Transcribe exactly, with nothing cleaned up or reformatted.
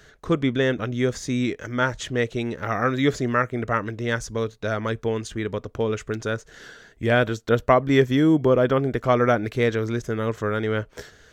could be blamed on the U F C matchmaking or the U F C marketing department. He asked about uh, Mike Bones' tweet about the Polish princess. Yeah, there's there's probably a few, but I don't think they call her that in the cage. I was listening out for it anyway.